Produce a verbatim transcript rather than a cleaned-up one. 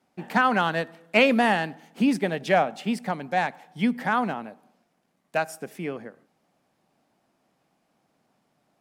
Count on it. Amen. He's going to judge. He's coming back. You count on it. That's the feel here.